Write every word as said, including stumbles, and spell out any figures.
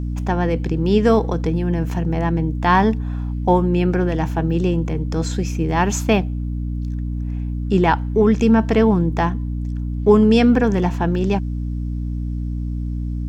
estaba deprimido o tenía una enfermedad mental o un miembro de la familia intentó suicidarse. Y la última pregunta, ¿un miembro de la familia